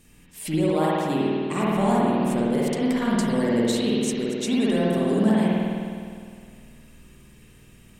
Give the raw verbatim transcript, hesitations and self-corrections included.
Feel like you. Add volume for lift and contour in the cheeks with Juvederm Voluma.